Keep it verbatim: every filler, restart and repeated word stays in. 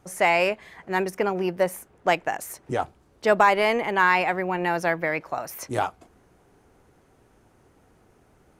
say, and I'm just going to leave this like this. Yeah. Joe Biden and I, everyone knows, are very close. Yeah.